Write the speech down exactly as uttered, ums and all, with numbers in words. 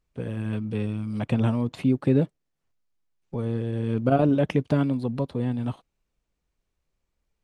ب- بالمكان اللي هنقعد فيه وكده. وبقى الأكل بتاعنا نظبطه يعني، ناخد